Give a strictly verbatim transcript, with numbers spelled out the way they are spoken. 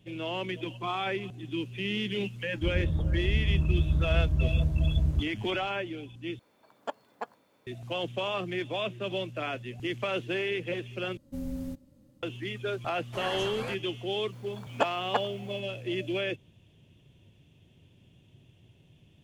Em nome do Pai, e do Filho e do Espírito Santo. E curai-os de conforme vossa vontade, e fazei resplandecer as vidas, a saúde do corpo, da alma e do espírito.